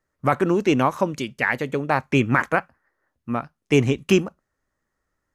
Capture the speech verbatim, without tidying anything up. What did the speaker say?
Và cái núi tiền nó không chỉ trả cho chúng ta tiền mặt đó, mà tiền hiện kim đó.